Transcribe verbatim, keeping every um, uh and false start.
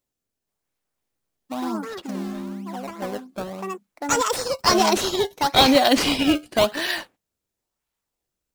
와, 음, 어렵다. 아니, 아니. 아니, 아니. 더. 아니, 아니. 더.